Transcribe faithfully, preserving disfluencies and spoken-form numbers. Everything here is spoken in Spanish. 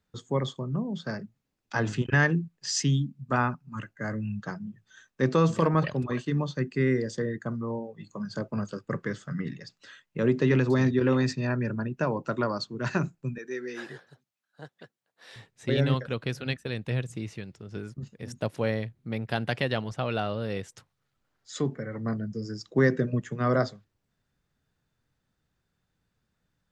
esfuerzo o no, o sea, al final sí va a marcar un cambio. De todas De formas, acuerdo. como dijimos, hay que hacer el cambio y comenzar con nuestras propias familias. Y ahorita yo les voy a, yo le voy a enseñar a mi hermanita a botar la basura donde debe ir. Sí, Oye, no, amiga. creo que es un excelente ejercicio. Entonces, Ujú. esta fue, me encanta que hayamos hablado de esto. Súper, hermano. Entonces, cuídate mucho. Un abrazo.